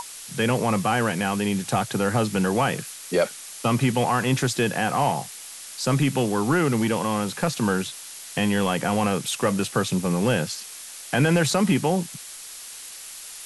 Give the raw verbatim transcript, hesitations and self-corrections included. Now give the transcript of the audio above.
they don't want to buy right now. They need to talk to their husband or wife. Yep. Some people aren't interested at all. Some people were rude and we don't know them as customers. And you're like, I want to scrub this person from the list. And then there's some people